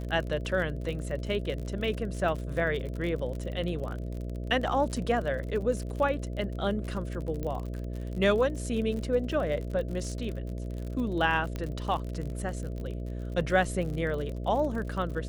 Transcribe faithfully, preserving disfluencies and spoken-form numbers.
at the turn things had taken to make himself very agreeable to anyone. And altogether, it was quite an uncomfortable walk, no one seeming to enjoy it but Miss Stevens, who laughed and talked incessantly, addressing nearly all her conversation